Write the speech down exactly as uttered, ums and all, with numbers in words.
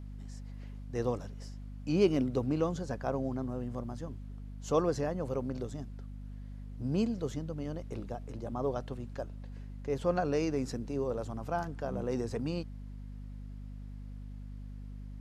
de dólares. Y en el dos mil once sacaron una nueva información. Solo ese año fueron mil doscientos. mil doscientos millones el, el llamado gasto fiscal, que son la ley de incentivo de la zona franca, la ley de semillas.